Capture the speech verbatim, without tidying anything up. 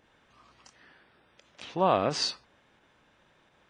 plus